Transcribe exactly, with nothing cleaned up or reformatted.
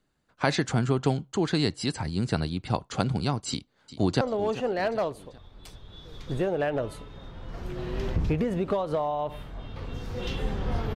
还是传说中注射液集采影响的一票传统药企，股价。On the ocean, land also. It's on the land also. It is because of